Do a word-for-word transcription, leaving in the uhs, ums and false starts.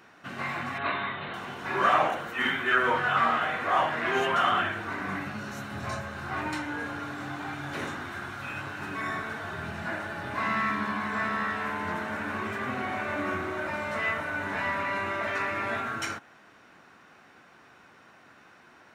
Route two zero nine, Route two oh nine.